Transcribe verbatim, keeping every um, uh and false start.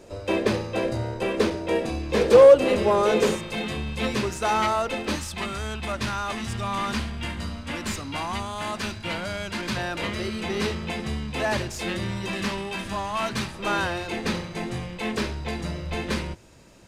He told me once he was out of this world, but now he's gone with some other girl. Remember, baby, that it's really no fault of mine.